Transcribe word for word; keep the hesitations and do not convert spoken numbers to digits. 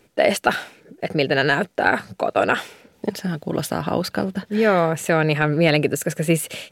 vaatteista, että miltä ne näyttää kotona. Sehän kuulostaa hauskalta. Joo, se on ihan mielenkiintoista, koska siis